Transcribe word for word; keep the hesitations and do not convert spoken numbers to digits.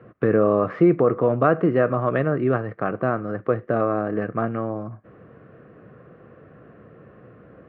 Pero sí, por combate ya más o menos ibas descartando. Después estaba el hermano.